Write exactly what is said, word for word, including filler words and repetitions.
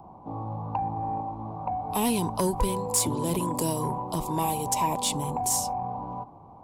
I am open to letting go of my attachments.